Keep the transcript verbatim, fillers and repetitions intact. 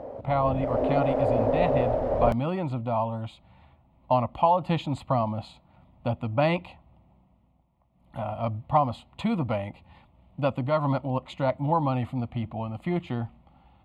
municipality or county is indebted by millions of dollars on a politician's promise that the bank, uh, a promise to the bank, that the government will extract more money from the people in the future